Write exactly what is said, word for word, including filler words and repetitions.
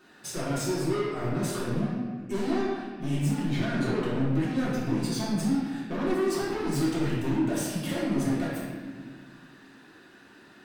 Saracens en Australie, et là, les dirigeants, eux autres, ont une brillante idée, ils se sont dit, ben, on ne va pas les autorités parce qu'ils craignent les impacts